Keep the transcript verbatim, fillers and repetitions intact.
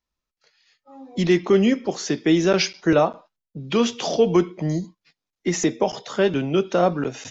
Il est connu pour ses paysages plats d'Ostrobotnie et ses portraits de notables femmes.